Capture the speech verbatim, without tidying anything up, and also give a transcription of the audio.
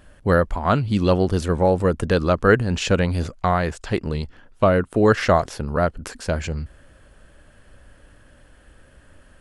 Whereupon, he leveled his revolver at the dead leopard and, shutting his eyes tightly, fired four shots in rapid succession.